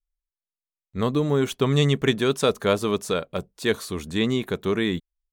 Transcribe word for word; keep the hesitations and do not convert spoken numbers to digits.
Но думаю, что мне не придется отказываться от тех суждений, которые